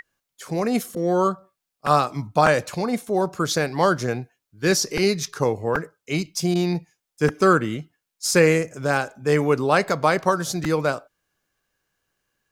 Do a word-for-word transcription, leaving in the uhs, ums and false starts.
twenty-four uh, by a twenty-four percent margin. This age cohort, eighteen to thirty, say that they would like a bipartisan deal that